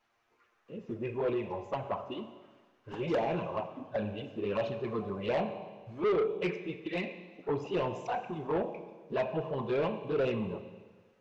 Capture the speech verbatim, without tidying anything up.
Et c'est dévoilé dans cinq parties. Ryan, Andy, c'est Rachid Tegot de Ryan, veut expliquer aussi en cinq niveaux la profondeur de la Emouna.